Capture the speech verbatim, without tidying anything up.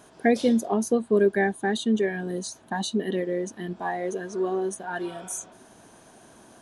Perkins also photographed fashion journalists, fashion editors, and buyers as well as the audience.